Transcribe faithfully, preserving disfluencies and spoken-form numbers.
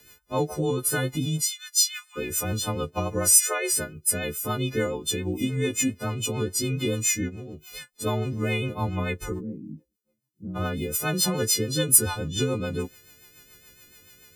包括在第一集的结尾翻唱了 Barbra Streisand 在 Funny Girl 这部音乐剧当中的经典曲目 Don't Rain on My Parade， 呃，也翻唱了前阵子很热门的